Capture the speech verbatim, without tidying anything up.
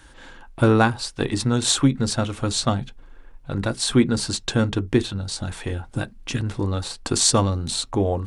Alas, there is no sweetness out of her sight, and that sweetness has turned to bitterness, I fear, that gentleness to sullen scorn.